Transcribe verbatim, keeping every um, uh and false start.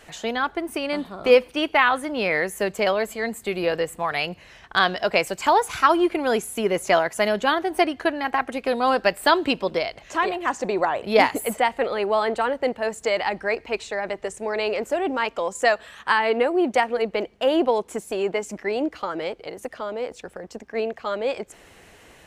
Actually not been seen in uh-huh. fifty thousand years. So Taylor's here in studio this morning. Um, okay, so tell us how you can really see this, Taylor, because I know Jonathan said he couldn't at that particular moment, but some people did. Timing yeah. has to be right. Yes. Definitely. Well, and Jonathan posted a great picture of it this morning, and so did Michael. So I know we've definitely been able to see this green comet. It is a comet. It's referred to the green comet. It's